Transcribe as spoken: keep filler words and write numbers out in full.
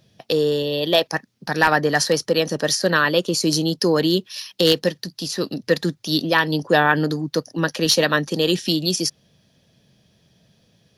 E lei par- parlava della sua esperienza personale, che i suoi genitori eh, per, tutti su- per tutti gli anni in cui hanno dovuto ma- crescere e mantenere i figli si